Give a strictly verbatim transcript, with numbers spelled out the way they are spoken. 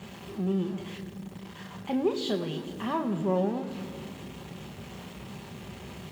need. Initially, our role